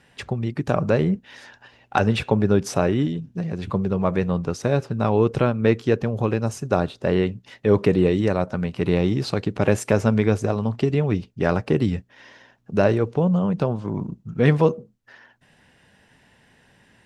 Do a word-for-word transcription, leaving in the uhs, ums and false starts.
comigo e tal. Daí a gente combinou de sair, daí a gente combinou uma vez não deu certo, e na outra meio que ia ter um rolê na cidade. Daí eu queria ir, ela também queria ir, só que parece que as amigas dela não queriam ir, e ela queria. Daí eu, pô, não, então vem, vo-